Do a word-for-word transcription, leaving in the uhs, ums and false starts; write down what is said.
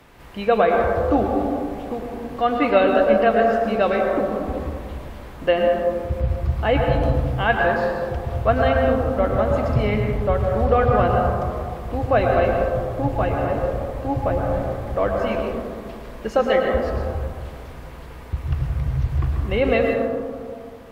gigabyte two to configure the interface gigabyte two. Then I P address one ninety-two dot one sixty-eight dot two dot one dot two fifty-five dot two fifty-five dot two fifty-five dot zero. The subnet mask. Name if